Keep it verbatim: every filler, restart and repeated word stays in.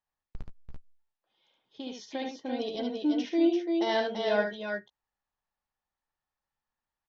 He strengthened the infantry and the artillery.